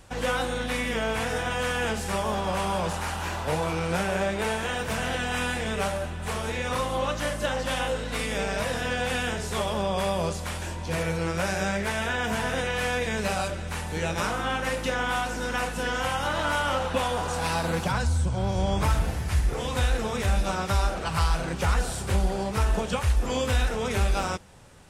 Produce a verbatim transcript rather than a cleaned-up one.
هرکس اومد رو به روی قمر، هرکس اومد کجا رو به روی قمر.